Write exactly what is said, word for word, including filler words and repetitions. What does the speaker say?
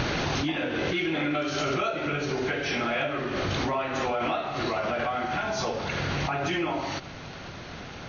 you know, even in the most overtly political fiction I ever write or I'm likely to write, like Iron Council, I do not